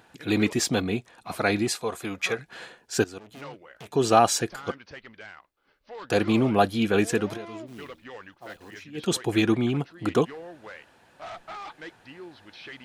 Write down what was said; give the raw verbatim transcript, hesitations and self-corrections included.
Limity jsme my a Fridays for Future se zrodil jako zásek termínu mladí velice dobře rozumí. Ale horší je to s povědomím, kdo